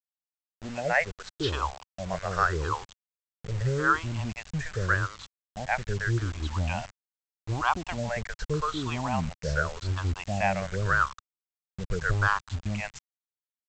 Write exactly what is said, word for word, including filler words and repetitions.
The night was chill on the high hills, and Harry and his two friends, after their duties were done, wrapped their blankets closely around themselves as they sat on the ground, with their backs against